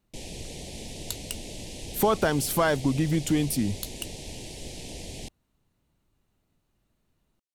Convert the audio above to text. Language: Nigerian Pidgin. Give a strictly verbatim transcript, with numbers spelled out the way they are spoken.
four times five go give you twenty.